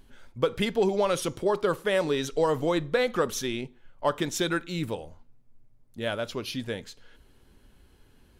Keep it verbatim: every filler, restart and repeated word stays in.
but people who want to support their families or avoid bankruptcy are considered evil. Yeah, that's what she thinks.